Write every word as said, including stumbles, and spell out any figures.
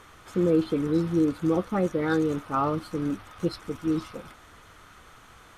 For approximation, we use multivariate Gaussian distribution.